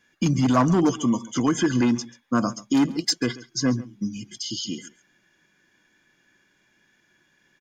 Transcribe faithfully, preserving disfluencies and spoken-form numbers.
In die landen wordt een octrooi verleend nadat één expert zijn mening heeft gegeven.